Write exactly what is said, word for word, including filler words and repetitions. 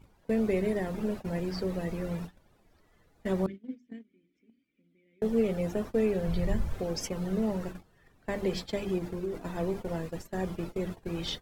kw'embeerera mbi n'okumaliza obali omwo. Na bw'alina sabbiiti embeera y'obwire neeza kweyongyera kwosya munonga kandi ekikya haiguru aha lw'okubanza sabbiiti erikwisha.